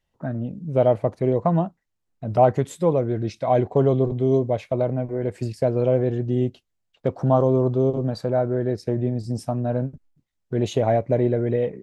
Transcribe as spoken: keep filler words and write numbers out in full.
hani zarar faktörü yok ama yani daha kötüsü de olabilirdi. İşte alkol olurdu, başkalarına böyle fiziksel zarar verirdik. İşte kumar olurdu. Mesela böyle sevdiğimiz insanların böyle şey hayatlarıyla böyle